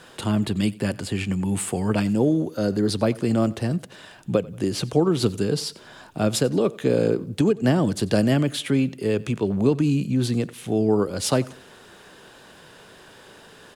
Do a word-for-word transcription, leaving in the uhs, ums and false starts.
time to make that decision to move forward. I know uh, there is a bike lane on tenth, but the supporters of this have said, look, uh, do it now. It's a dynamic street. Uh, people will be using it for a cycle.